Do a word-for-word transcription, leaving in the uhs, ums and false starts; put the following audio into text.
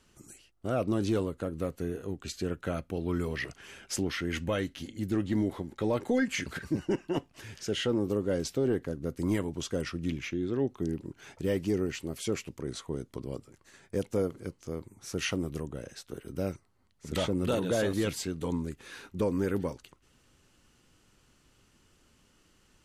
Одно дело, когда ты у костерка полулежа слушаешь байки и другим ухом колокольчик. Совершенно другая история, когда ты не выпускаешь удилище из рук и реагируешь на все, что происходит под водой. Это, это совершенно другая история, да? Совершенно да, другая да, версия донной, донной рыбалки.